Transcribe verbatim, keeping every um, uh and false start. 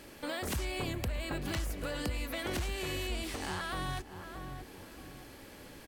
Let's see, baby, please believe in me. I